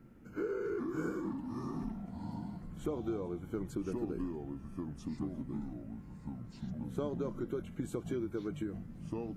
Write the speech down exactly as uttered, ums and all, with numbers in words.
Sors dehors et je vais faire une Seudat Kodaï. Sors dehors que toi tu puisses sortir de ta voiture.